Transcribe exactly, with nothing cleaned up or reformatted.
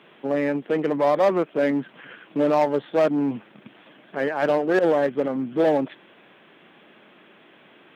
land, thinking about other things, when all of a sudden I, I don't realize that I'm blowing